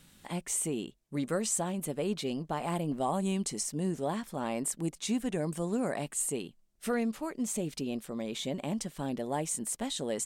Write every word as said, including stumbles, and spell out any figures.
X C. Reverse signs of aging by adding volume to smooth laugh lines with Juvederm Volure X C. For important safety information and to find a licensed specialist,